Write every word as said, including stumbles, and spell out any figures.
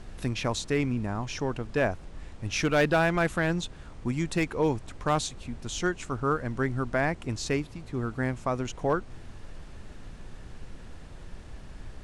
Nothing shall stay me now, short of death. And should I die, my friends, will you take oath to prosecute the search for her and bring her back in safety to her grandfather's court?